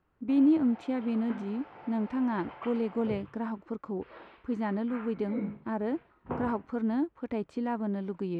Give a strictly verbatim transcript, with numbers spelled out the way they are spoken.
बेनि ओंथिया बेनो दि नोंथाङा गले-गले ग्राहकफोरखौ फैजानो लुबैदों आरो ग्राहकफोरनो फोथायथि लाबोनो लुगैयो।